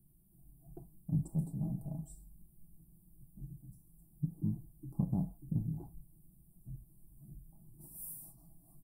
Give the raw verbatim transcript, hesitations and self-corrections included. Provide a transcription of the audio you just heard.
and twenty-nine pounds. Put that in there.